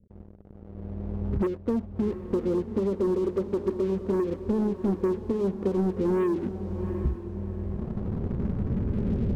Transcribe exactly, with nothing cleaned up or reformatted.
La costa se realizaba con barcos ocupados con arpones impulsados por un cañón.